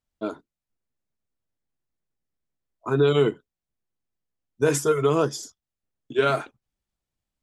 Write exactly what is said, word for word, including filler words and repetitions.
Yeah. I know. They're so nice. Yeah.